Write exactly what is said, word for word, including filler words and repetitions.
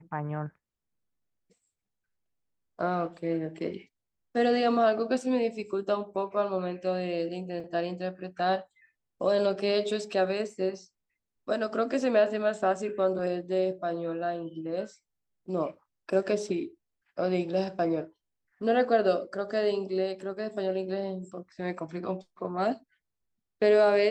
español. Ah, ok, ok. Pero digamos, algo que se me dificulta un poco al momento de, de intentar interpretar o en lo que he hecho es que a veces, bueno, creo que se me hace más fácil cuando es de español a inglés. No, creo que sí, o de inglés a español. No recuerdo, creo que de inglés, creo que de español a inglés es porque se me complica un poco más, pero a